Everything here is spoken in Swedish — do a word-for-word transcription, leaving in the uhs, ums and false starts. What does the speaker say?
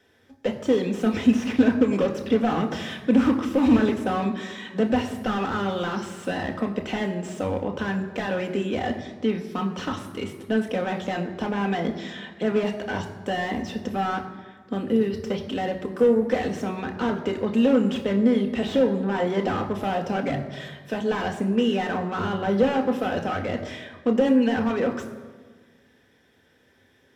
ett team som inte skulle ha umgått privat. För då får man liksom det bästa av allas kompetens och, och tankar och idéer. Det är ju fantastiskt. Den ska jag verkligen ta med mig. Jag vet att, jag tror att det var någon utvecklare på Google som alltid åt lunch med en ny person varje dag på företaget. För att lära sig mer om vad alla gör på företaget. Och den har vi också